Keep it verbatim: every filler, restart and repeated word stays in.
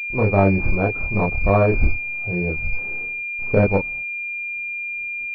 my value from x, not five. I have said what